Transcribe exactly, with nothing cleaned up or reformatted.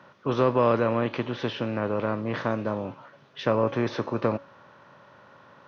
روزا با آدمایی که دوستشون ندارم میخندم و شبا توی سکوتم